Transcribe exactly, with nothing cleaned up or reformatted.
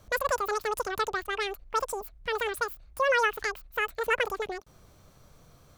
Mashed potatoes and mashed chicken or turkey breast, well ground, grated cheese, Parmesan or Swiss, two or more yolks of eggs, salt, and a small quantity of nutmeg.